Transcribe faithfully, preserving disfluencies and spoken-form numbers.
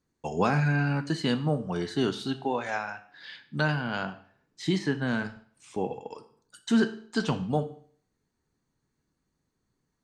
有啊，这些梦我也是有试过呀。那其实呢，我就是这种梦